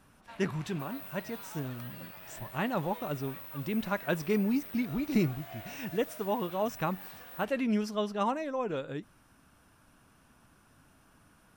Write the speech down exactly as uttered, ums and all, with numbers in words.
Der gute Mann hat jetzt äh, vor einer Woche, also an dem Tag, als Game Weekly, Weekly, Weekly letzte Woche rauskam, hat er die News rausgehauen. Hey Leute, äh,